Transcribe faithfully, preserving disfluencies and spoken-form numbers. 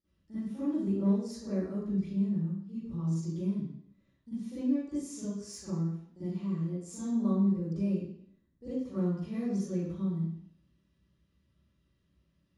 In front of the old square open piano he paused again, and fingered the silk scarf that had, at some long ago date, been thrown carelessly upon it.